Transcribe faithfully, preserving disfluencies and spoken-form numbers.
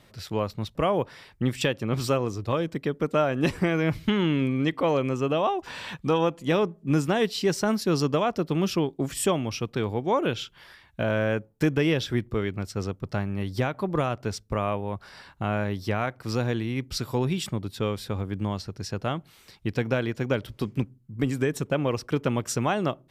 власну справу. Мені в чаті написали, задай таке питання. Хм, ніколи не задавав. Ну, от, я от не знаю, чи є сенс його задавати, тому що у всьому, що ти говориш, ти даєш відповідь на це запитання. Як обрати справу, як взагалі психологічно до цього всього відноситися, та? І так далі, і так далі. Тобто, ну, мені здається, тема розкрита максимально.